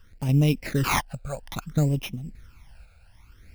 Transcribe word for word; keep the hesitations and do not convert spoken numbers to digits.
I make this abrupt acknowledgement.